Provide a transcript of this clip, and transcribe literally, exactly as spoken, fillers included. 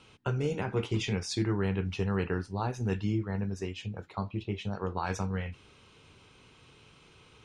A main application of pseudorandom generators lies in the de-randomization of computation that relies on randomness.